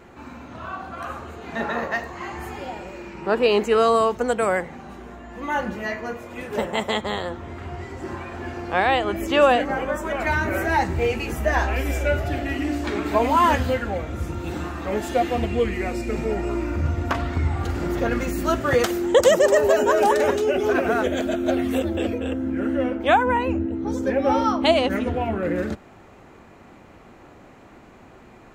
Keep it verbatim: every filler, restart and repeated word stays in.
Okay, Auntie Lola, open the door. Come on, Jack, let's do this. All right, let's do it. Remember what John said, baby steps. Baby steps to get used to it. Go on. Bigger ones. Don't step on the blue, you gotta step over. It's gonna be slippery. You're good. You're all right. Hold the wall. Hey, if Grab the wall right here.